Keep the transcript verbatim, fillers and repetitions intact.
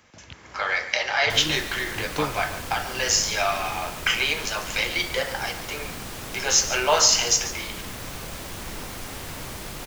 Correct, and I actually agree with that part. But unless your claims are valid, then I think because a loss has to be